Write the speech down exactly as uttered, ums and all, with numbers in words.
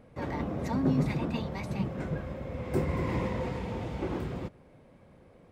挿入されていません。